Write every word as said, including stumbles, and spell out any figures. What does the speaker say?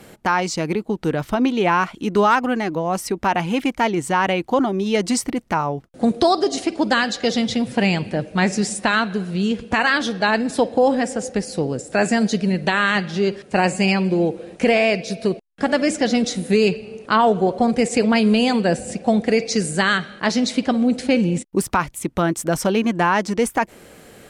de agricultura familiar e do agronegócio para revitalizar a economia distrital. Com toda a dificuldade que a gente enfrenta, mas o Estado vir para ajudar em socorro a essas pessoas, trazendo dignidade, trazendo crédito. Cada vez que a gente vê algo acontecer, uma emenda se concretizar, a gente fica muito feliz. Os participantes da solenidade destacam